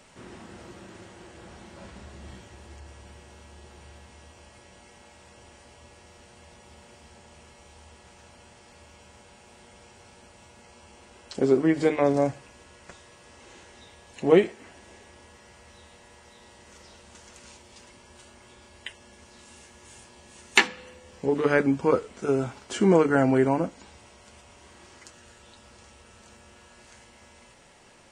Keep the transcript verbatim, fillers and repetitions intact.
Is it reading on the wait? We'll go ahead and put the two milligram weight on it.